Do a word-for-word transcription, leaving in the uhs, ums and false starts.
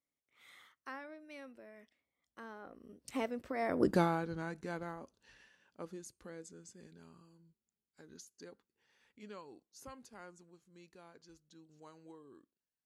I remember um, having prayer with God, and I got out of his presence, and um, I just stepped. You know, sometimes with me, God just do one word,